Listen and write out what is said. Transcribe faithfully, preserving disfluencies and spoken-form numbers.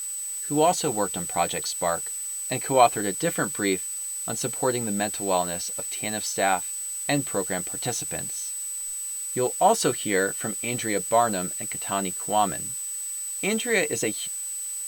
who also worked on Project Spark and co-authored a different brief on supporting the mental wellness of TANF staff and program participants. You'll also hear from Andrea Barnum and Katani Kwaman. Andrea is a